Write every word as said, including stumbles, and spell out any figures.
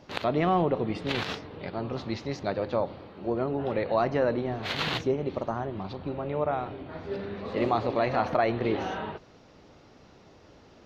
Tadinya kan udah ke bisnis, ya kan, terus bisnis nggak cocok. Gue bilang gue mau D O aja tadinya, masih aja dipertahanin, masuk humaniora. Jadi masuk lagi sastra Inggris.